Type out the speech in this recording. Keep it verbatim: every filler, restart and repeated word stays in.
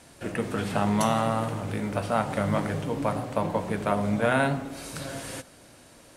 Duduk bersama lintas agama gitu, para tokoh kita undang.